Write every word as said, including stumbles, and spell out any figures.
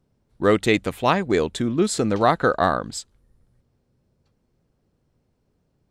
Rotate the flywheel to loosen the rocker arms.